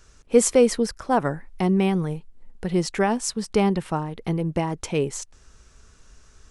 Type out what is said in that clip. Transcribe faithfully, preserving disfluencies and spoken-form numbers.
His face was clever and manly, but his dress was dandified and in bad taste.